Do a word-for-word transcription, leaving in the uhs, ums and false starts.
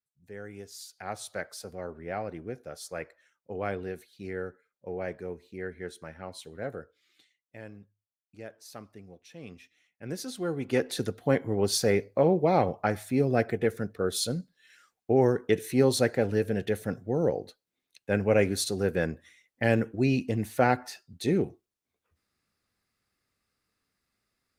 various aspects of our reality with us, like, oh, I live here, oh, I go here, here's my house, or whatever. And yet something will change. And this is where we get to the point where we'll say, oh, wow, I feel like a different person, or it feels like I live in a different world than what I used to live in. And we, in fact, do.